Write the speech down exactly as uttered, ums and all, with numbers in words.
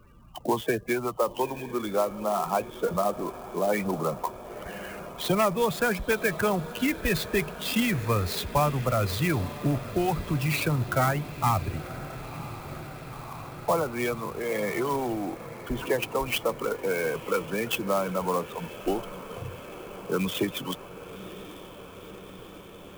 Com certeza está todo mundo ligado na Rádio Senado lá em Rio Branco. Senador Sérgio Petecão, que perspectivas para o Brasil o Porto de Xangai abre? Olha, Adriano, é, eu fiz questão de estar pre, é, presente na inauguração do Porto. Eu não sei se você